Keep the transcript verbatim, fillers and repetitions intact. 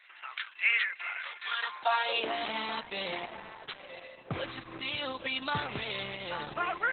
What if I happen? Would you still be my real?